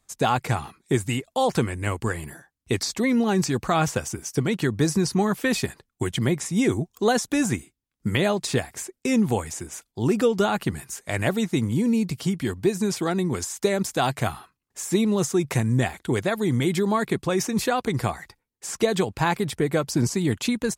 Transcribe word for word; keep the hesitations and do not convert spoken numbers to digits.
dot com is the ultimate no-brainer. It streamlines your processes to make your business more efficient, which makes you less busy. Mail checks, invoices, legal documents, and everything you need to keep your business running with Stamps dot com. Seamlessly connect with every major marketplace and shopping cart. Schedule package pickups and see your cheapest